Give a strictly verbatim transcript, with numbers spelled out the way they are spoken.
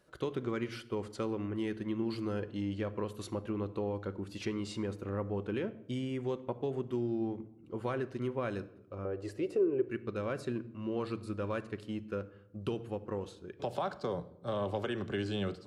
Кто-то говорит, что в целом мне это не нужно, и я просто смотрю на то, как вы в течение семестра работали. И вот по поводу валит и не валит, действительно ли преподаватель может задавать какие-то доп. Вопросы? По факту, во время проведения вот